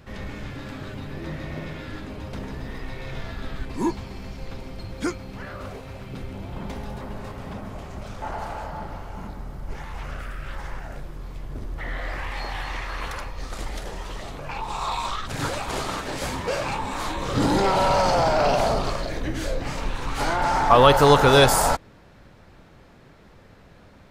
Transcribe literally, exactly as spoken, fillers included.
I like the look of this.